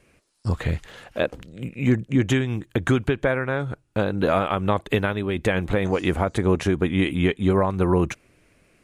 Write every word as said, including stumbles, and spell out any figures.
Okay. Uh, you're you're doing a good bit better now, and I, I'm not in any way downplaying what you've had to go through, but you, you, you're on the road